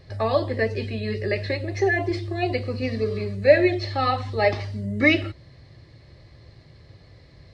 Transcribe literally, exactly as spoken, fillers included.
all, because if you use electric mixer at this point, the cookies will be very tough, like brick.